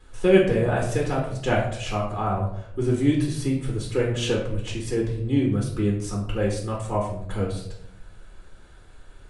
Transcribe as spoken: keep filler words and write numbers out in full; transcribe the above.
Third day I set out with Jack to Shark Isle, with a view to seek for the strange ship which he said he knew must be in some place not far from the coast.